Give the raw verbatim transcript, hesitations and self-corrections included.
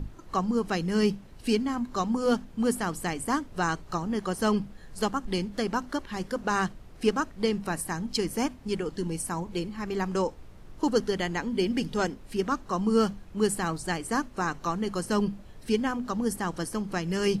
có mưa vài nơi, phía Nam có mưa, mưa rào rải rác và có nơi có dông. Gió Bắc đến Tây Bắc cấp hai, cấp ba, phía Bắc đêm và sáng trời rét, nhiệt độ từ mười sáu đến hai mươi lăm độ. Khu vực từ Đà Nẵng đến Bình Thuận, phía Bắc có mưa, mưa rào rải rác và có nơi có dông. Phía Nam có mưa rào và dông vài nơi,